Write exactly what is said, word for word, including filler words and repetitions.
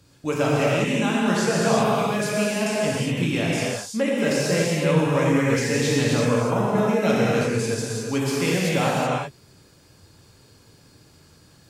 With up to eighty-nine percent off U S P S and U P S. Make the same no-brainer decision as over one million other businesses with Stamps dot com.